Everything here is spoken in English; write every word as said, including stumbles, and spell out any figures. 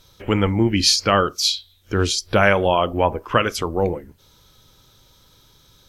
When the movie starts, there's dialogue while the credits are rolling.